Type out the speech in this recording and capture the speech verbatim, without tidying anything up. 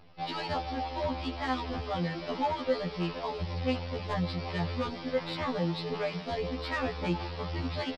Showing up with forty thousand runners of all abilities on the streets of Manchester run for the challenge to raise money for charity or simply